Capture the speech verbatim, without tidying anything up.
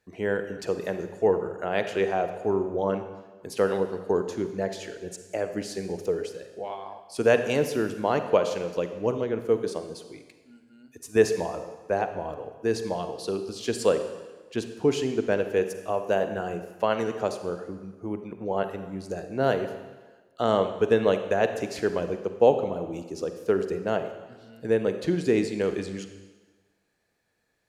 from here until the end of the quarter. And I actually have quarter one and starting to work on quarter two of next year. And it's every single Thursday. Wow. So that answers my question of like, what am I going to focus on this week? Mm-hmm. It's this model, that model, this model. So it's just like, just pushing the benefits of that knife, finding the customer who, who would want and use that knife. Um, but then like that takes care of my, like the bulk of my week is like Thursday night. Mm-hmm. And then like Tuesdays, you know, is usually